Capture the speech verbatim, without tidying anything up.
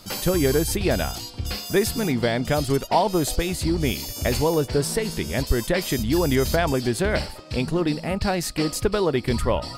Toyota Sienna. This minivan comes with all the space you need, as well as the safety and protection you and your family deserve, including anti-skid stability control,